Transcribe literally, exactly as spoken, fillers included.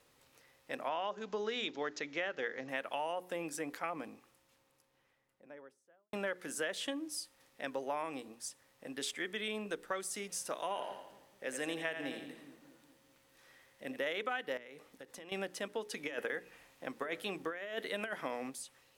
And all who believed were together and had all things in common. And they were selling their possessions and belongings and distributing the proceeds to all as any had need. And day by day, attending the temple together and breaking bread in their homes